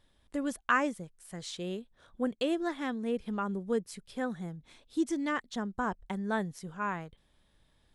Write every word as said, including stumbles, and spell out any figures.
There was Isaac, says she. When Abraham laid him on the wood to kill him, he did not jump up and run to hide.